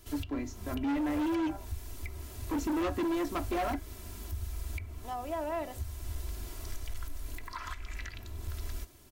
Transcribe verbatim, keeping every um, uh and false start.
Entonces, pues también ahí, por si no la tenías mapeada. La voy a ver.